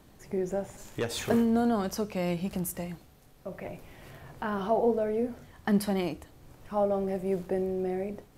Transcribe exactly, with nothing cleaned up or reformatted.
Excuse us. Yes, sure. Uh, no, no, it's okay. He can stay. Okay. Uh, how old are you? I'm twenty-eight. How long have you been married?